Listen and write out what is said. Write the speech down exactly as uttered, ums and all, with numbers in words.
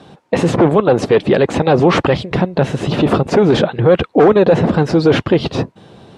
Es ist bewundernswert, wie Alexander so sprechen kann, dass es sich wie Französisch anhört, ohne dass er Französisch spricht.